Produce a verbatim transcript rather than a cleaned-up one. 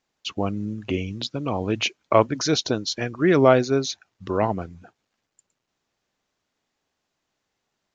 one gains the knowledge of existence and realizes Brahman.